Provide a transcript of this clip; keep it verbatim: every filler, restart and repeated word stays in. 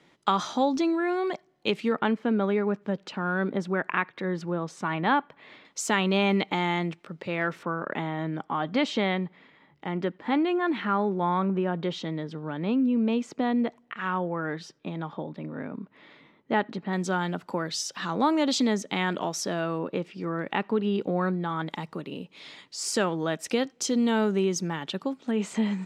A holding room, if you're unfamiliar with the term, is where actors will sign up, sign in, and prepare for an audition. And depending on how long the audition is running, you may spend hours in a holding room. That depends on, of course, how long the audition is and also if you're equity or non-equity. So let's get to know these magical places